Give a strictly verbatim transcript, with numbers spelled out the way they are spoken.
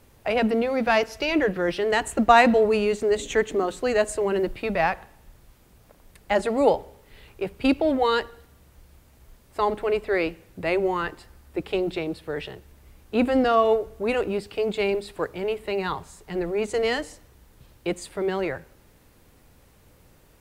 I have the New Revised Standard Version. That's the Bible we use in this church mostly. That's the one in the pew back. As a rule, if people want Psalm twenty-three, they want the King James Version, even though we don't use King James for anything else. And the reason is, it's familiar.